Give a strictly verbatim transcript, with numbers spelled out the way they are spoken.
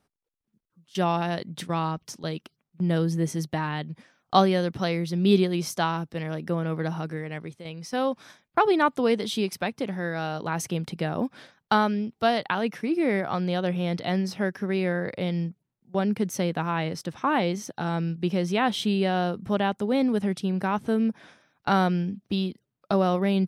jaw dropped, like knows this is bad. All the other players immediately stop and are like going over to hug her and everything. So probably not the way that she expected her uh, last game to go. Um, but Ali Krieger, on the other hand, ends her career in, one could say, the highest of highs. Um, because, yeah, she uh, pulled out the win with her team Gotham, um, beat O L Reign